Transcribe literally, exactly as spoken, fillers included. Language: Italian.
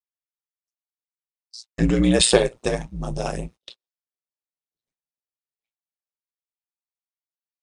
Nel duemilasette? Ma dai.